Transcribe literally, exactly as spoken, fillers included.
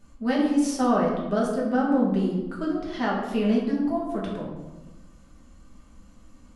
When he saw it, Buster Bumblebee couldn't help feeling uncomfortable.